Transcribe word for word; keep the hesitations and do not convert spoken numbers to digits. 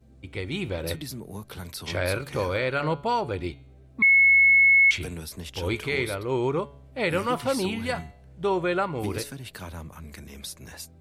di che vivere. Certo, erano poveri, poiché la loro era una famiglia dove l'amore